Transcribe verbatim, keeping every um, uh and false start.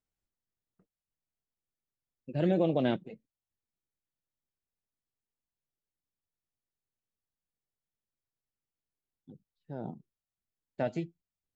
घर में कौन कौन है आपके? अच्छा। चाची?